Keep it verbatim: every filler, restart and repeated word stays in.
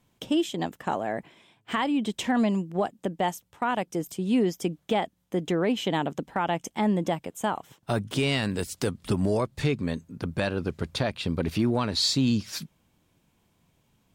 application of color, how do you determine what the best product is to use to get the duration out of the product and the deck itself? Again, that's the the more pigment, the better the protection. But if you want to see th-